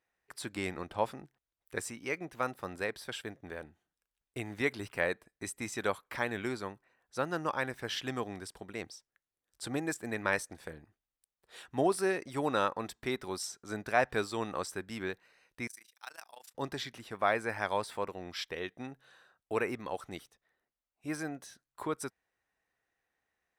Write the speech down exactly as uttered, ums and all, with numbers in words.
zu gehen und hoffen, dass sie irgendwann von selbst verschwinden werden. In Wirklichkeit ist dies jedoch keine Lösung, sondern nur eine Verschlimmerung des Problems. Zumindest in den meisten Fällen. Mose, Jona und Petrus sind drei Personen aus der Bibel, die sich alle auf unterschiedliche Weise Herausforderungen stellten oder eben auch nicht. Hier sind kurze